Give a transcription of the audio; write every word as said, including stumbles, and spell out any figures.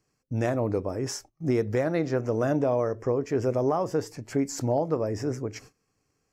nano device. The advantage of the Landauer approach is it allows us to treat small devices, which